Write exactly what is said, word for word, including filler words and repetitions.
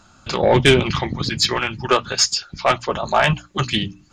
Orgel und Komposition in Budapest, Frankfurt am Main und Wien.